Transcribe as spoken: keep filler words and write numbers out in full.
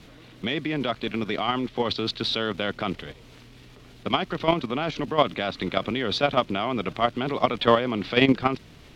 may be inducted into the armed forces to serve their country. The microphones of the National Broadcasting Company are set up now in the Departmental Auditorium and Fame Concert.